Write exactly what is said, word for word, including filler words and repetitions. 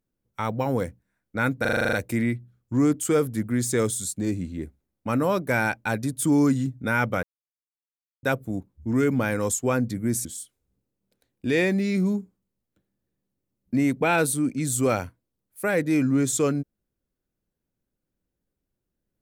agbanwe na ntakịrị ruo twelve degrees Celsius n'ehihie, mana ọ ga-adịtụ oyi n'abalị dapụ ruo minus one degrees Celsius. Lee n'ihu n'ikpeazụ izu a, Fraịde ruo Sọnde